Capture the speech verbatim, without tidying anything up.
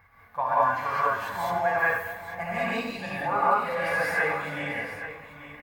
gone to church, school with it, and maybe even worked in the state we needed.